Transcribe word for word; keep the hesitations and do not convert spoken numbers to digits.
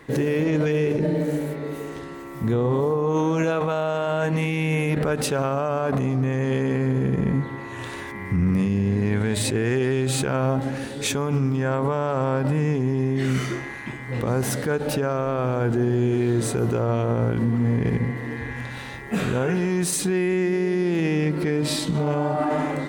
देवे गौरवाणी पचादिने निर्विशेषा शून्यवादी Paskatyade Sadarne Jai Shri Krishna